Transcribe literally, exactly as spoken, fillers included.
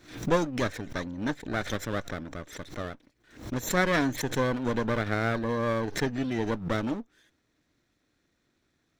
በውጊያ አሰልጣኝነት ለአስራ ሰባት ዓመታት ሰርተዋል። መሳሪያ አንስተን ወደ በረሃ ለትግል የገባነው